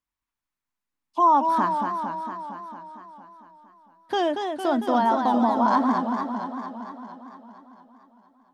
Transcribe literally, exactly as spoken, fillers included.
ชอบค่ะคือส่วนตัวเราตรงมองว่าอาหาร